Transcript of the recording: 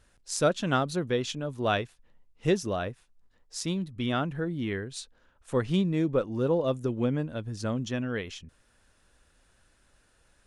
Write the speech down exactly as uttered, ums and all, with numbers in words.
Such an observation of life, his life, seemed beyond her years, for he knew but little of the women of his own generation.